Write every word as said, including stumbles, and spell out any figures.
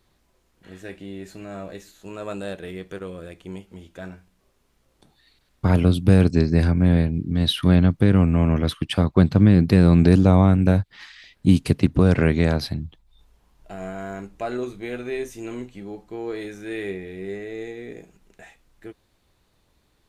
Es de aquí, es una, es una banda de reggae, pero de aquí me- mexicana. Palos Verdes, déjame ver, me suena, pero no, no la he escuchado. Cuéntame de dónde es la banda y qué tipo de reggae hacen. Ah, Palos Verdes, si no me equivoco, es de...